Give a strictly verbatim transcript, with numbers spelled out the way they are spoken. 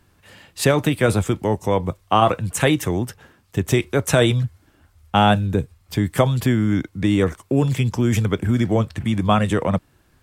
Celtic as a football club are entitled to take their time and to come to their own conclusion about who they want to be the manager on a